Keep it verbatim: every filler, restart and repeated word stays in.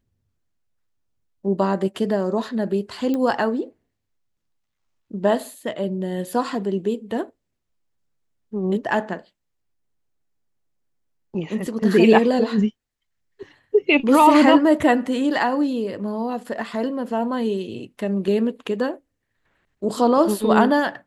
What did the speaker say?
وبعد كده رحنا بيت حلو قوي، بس ان صاحب البيت ده مم. اتقتل. يا انت ساتر، ده ايه متخيلة الاحلام الح... دي؟ ايه بصي، الرعب ده؟ حلم كان تقيل قوي، ما هو في حلم فاهمة ي- كان جامد كده وخلاص. مم. وانا